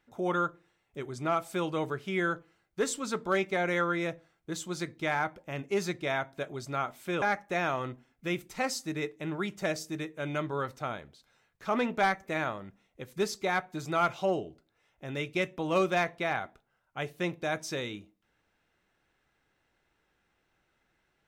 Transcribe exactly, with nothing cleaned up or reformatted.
quarter. It was not filled over here. This was a breakout area. This was a gap and is a gap that was not filled. Back down, they've tested it and retested it a number of times. Coming back down, if this gap does not hold and they get below that gap, I think that's a